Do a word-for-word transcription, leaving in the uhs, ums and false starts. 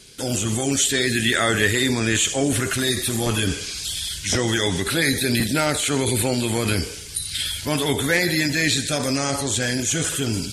Onze woonsteden die uit de hemel is overkleed te worden, zo weer ook bekleed en niet naakt zullen gevonden worden. Want ook wij die in deze tabernakel zijn, zuchten